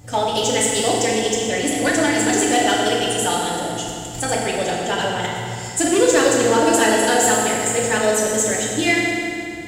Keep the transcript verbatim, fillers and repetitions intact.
called the H M S Eagle during the eighteen thirties and wanted to learn as much as he could about the living things he saw on the voyage. Sounds like a pretty cool job, job I would want to have. So the people traveled to the Galapagos Islands of South America. So they traveled sort of this direction here,